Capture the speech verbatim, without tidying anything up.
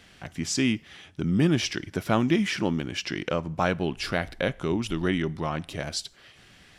In fact, you see, the ministry, the foundational ministry of Bible Tract Echoes, the radio broadcast,